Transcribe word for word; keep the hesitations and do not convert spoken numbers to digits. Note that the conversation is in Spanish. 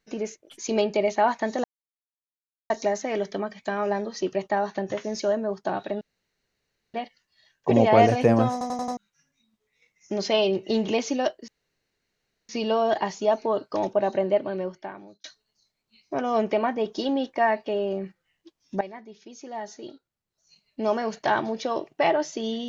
sí me interesa bastante la, la clase de los temas que estaban hablando, sí prestaba bastante atención y me gustaba aprender. Pero ¿Como ya de cuáles temas? resto, no sé, en inglés sí lo, sí lo hacía por, como por aprender, pues me gustaba mucho. Bueno, en temas de química, que vainas difíciles así, no me gustaba mucho, pero sí